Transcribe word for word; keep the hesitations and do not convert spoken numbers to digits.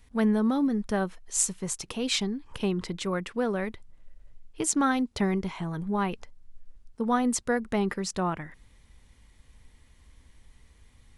When the moment of sophistication came to George Willard, his mind turned to Helen White, the Winesburg banker's daughter.